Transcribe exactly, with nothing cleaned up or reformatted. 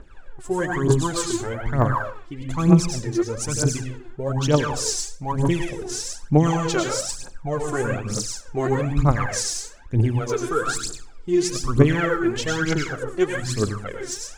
Before he grows worse with power, he becomes and is of necessity more jealous, more faithless, more unjust, more friendless, more impious than he was at first. He is the purveyor and cherisher of every sort of vice.